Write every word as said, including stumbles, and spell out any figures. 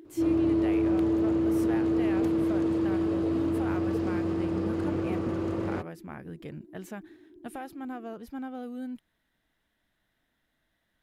artikel i dag om, hvor svært det er for folk, der har været uden for arbejdsmarkedet længe, at komme ind på arbejdsmarkedet igen. Altså, når først man har været, hvis man har været uden